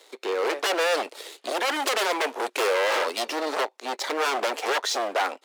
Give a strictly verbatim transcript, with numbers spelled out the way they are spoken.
일단은 이름들을 한번 볼게요. 이준석이 참여한 건 개혁신당,